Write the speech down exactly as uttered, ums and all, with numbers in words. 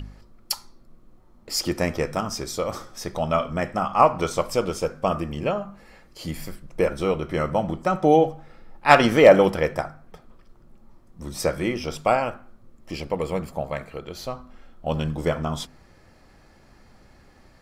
ce qui est inquiétant, c'est ça, c'est qu'on a maintenant hâte de sortir de cette pandémie-là, qui perdure depuis un bon bout de temps, pour arriver à l'autre étape. Vous le savez, j'espère, puis je n'ai pas besoin de vous convaincre de ça, on a une gouvernance